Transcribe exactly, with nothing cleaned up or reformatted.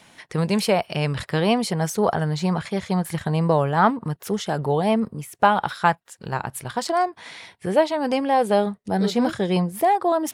אתם יודעים שמחקרים שנעשו על אנשים הכי הכי מצליחנים בעולם, מצאו שהגורם מספר אחת להצלחה שלהם, זה זה שהם יודעים לעזר באנשים אחרים. זה הגורם מספר